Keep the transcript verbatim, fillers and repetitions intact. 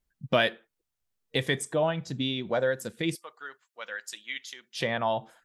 But if it's going to be, whether it's a Facebook group, whether it's a YouTube channel,